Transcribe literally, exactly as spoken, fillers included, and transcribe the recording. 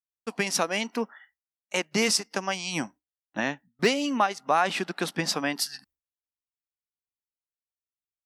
O pensamento é desse tamanhinho, né? Bem mais baixo do que os pensamentos de Deus.